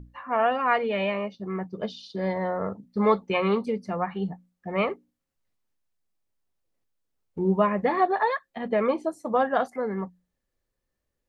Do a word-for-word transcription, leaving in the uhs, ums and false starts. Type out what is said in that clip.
حرارة عالية يعني عشان ما تبقاش آه، تموت يعني انتي بتشوحيها. تمام. وبعدها بقى هتعملي صلصة بره اصلا الم...